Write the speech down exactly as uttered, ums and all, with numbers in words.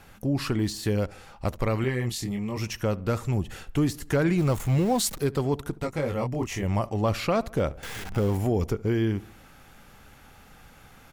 кушались, отправляемся немножечко отдохнуть. То есть Калинов мост – это вот такая рабочая лошадка, вот.